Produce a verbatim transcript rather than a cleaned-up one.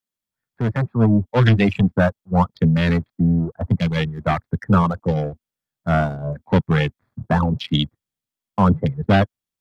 So essentially, organizations that want to manage the, I think I read in your docs, the canonical uh, corporate balance sheet on chain. Is that